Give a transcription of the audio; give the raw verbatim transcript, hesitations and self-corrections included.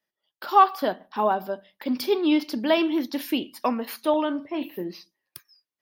Carter, however, continues to blame his defeat on the stolen papers.